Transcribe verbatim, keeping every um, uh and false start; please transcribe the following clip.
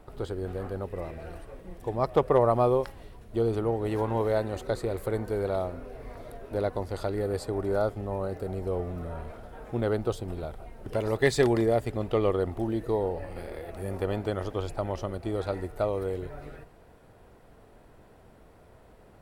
Actos evidentemente no programados. Como acto programado, yo desde luego que llevo nueve años casi al frente de la, de la Concejalía de Seguridad, no he tenido una, un evento similar. Para lo que es seguridad y control de orden público, eh, evidentemente nosotros estamos sometidos al dictado del